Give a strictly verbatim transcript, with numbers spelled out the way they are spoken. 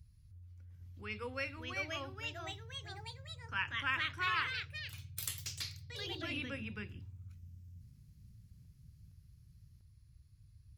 Wiggle, wiggle, wiggle, wiggle, wiggle, wiggle, wiggle, wiggle, wiggle. Clap, clap, clap. Boogie, boogie, boogie, boogie.